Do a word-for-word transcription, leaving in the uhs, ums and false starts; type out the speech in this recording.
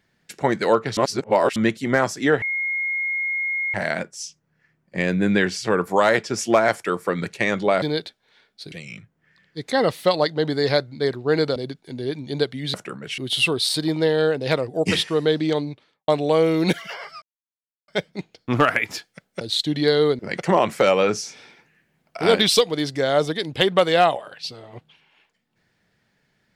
point, the orchestra are Mickey Mouse ear hats. And then there's sort of riotous laughter from the canned laughter in it. So it kind of felt like maybe they had they had rented it and they, did, and they didn't end up using it. It was just sort of sitting there, and they had an orchestra maybe on, on loan. Right. A studio. And like, come on, fellas. We got to do something with these guys. They're getting paid by the hour. So